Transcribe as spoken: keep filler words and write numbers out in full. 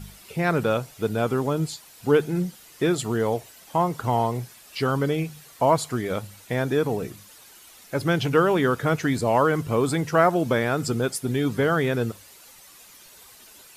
Canada, the Netherlands, Britain, Israel, Hong Kong, Germany, Austria, and Italy. As mentioned earlier, countries are imposing travel bans amidst the new variant in